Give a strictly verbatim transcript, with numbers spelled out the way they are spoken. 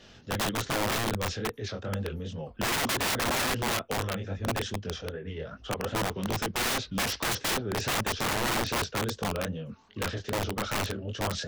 ya que el coste laboral va a ser exactamente el mismo. Lo único que va a cambiar es la organización de su tesorería. O sea, por ejemplo, con doce cuotas los costes de esa tesorería van a ser estables todo el año y la gestión de su caja va a ser mucho más